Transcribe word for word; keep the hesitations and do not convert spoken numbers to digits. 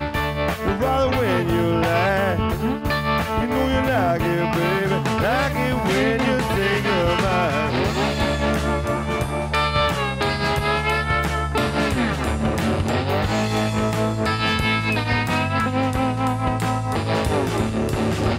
Well, brother, when you lie, you know you like it, baby. Like it when you say goodbye.